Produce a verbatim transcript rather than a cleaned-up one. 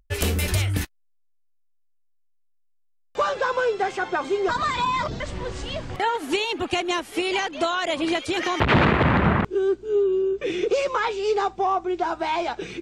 Qual o tamanho da Chapeuzinho? Amarelo, explosivo. Eu vim porque minha filha adora, a gente já tinha comprado. Imagina a pobre da véia.